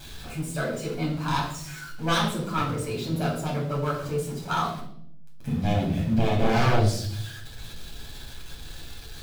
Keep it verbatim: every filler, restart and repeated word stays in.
can start to impact lots of conversations outside of the workplace as well. And that, that as